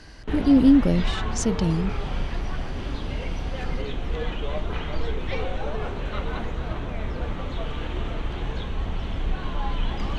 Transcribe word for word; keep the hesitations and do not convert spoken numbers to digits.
Aren't you English? Sit down.